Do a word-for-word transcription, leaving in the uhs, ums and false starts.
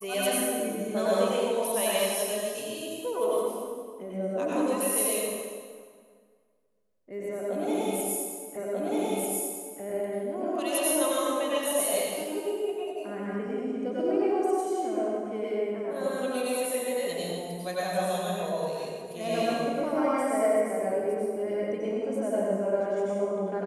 E assim, não tem como sair essa daqui e pronto. Exatamente. Aconteceu. Exatamente. Exatamente. É, não. Por isso não, não vai dar certo. Ah, entendi. Então também não vou assistir não, porque... Não, pra mim vai ser diferente. Vai casar lá na rola. É, não, não vou falar em séries, cara. Tem muitas séries agora, a gente não vai comprar